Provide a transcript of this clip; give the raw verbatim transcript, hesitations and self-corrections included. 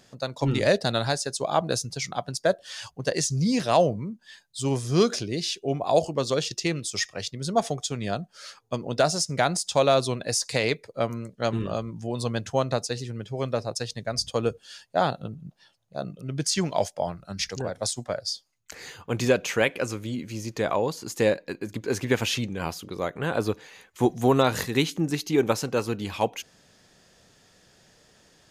und dann kommen hm. die Eltern, dann heißt es jetzt so Abendessentisch und ab ins Bett und da ist nie Raum so wirklich, um auch über solche Themen zu sprechen. Die müssen immer funktionieren und das ist ein ganz toller, so ein Escape, ähm, hm. ähm, wo unsere Mentoren tatsächlich und Mentorinnen da tatsächlich eine ganz tolle, ja, eine Beziehung aufbauen ein Stück ja. weit, was super ist. Und dieser Track, also wie wie sieht der aus? Ist der, es gibt es gibt ja verschiedene, hast du gesagt, ne? Also wo, wonach richten sich die und was sind da so die Haupt